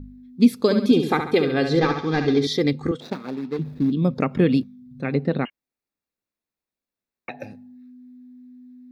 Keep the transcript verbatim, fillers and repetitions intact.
Visconti infatti aveva girato una delle scene cruciali del film proprio lì, tra le terrazze.